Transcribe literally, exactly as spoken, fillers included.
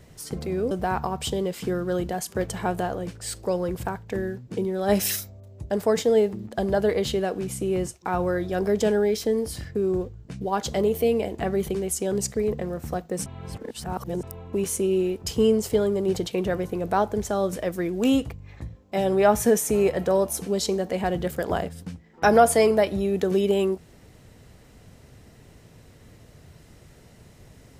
to do. So that option, if you're really desperate to have that like scrolling factor in your life. Unfortunately, another issue that we see is our younger generations who watch anything and everything they see on the screen and reflect this style. We see teens feeling the need to change everything about themselves every week, and we also see adults wishing that they had a different life. I'm not saying that you deleting